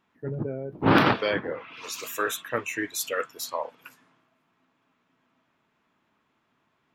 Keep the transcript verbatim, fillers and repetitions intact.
Trinidad and Tobago was the first country to start this holiday.